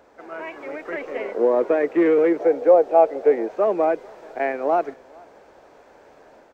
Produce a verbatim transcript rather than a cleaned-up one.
Thank you. We appreciate it. Well, thank you. We've enjoyed talking to you so much, and lots of